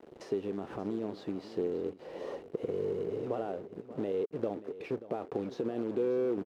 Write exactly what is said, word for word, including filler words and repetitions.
j'ai ma famille en Suisse et, et voilà. Mais donc je pars pour une semaine ou deux ou